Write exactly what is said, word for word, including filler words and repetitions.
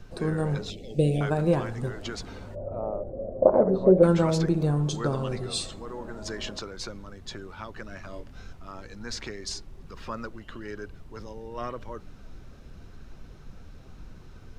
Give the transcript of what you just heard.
Torna bem avaliada, chegando a um bilhão de dólares.